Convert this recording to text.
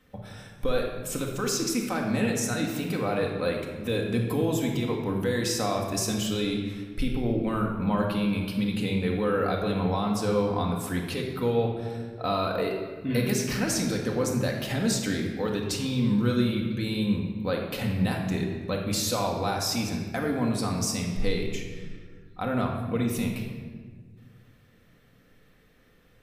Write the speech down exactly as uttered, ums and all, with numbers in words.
But for the first sixty-five minutes, now you think about it, like the, the goals we gave up were very soft. Essentially, people weren't marking and communicating. They were, I blame Alonso on the free kick goal. Uh, it, mm. I guess it kind of seems like there wasn't that chemistry or the team really being like connected like we saw last season. Everyone was on the same page. I don't know. What do you think?